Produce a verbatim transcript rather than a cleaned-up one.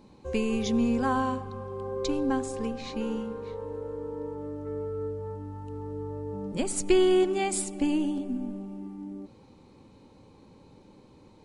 Píš, milá, či ma slyšíš? Nespím, nespím,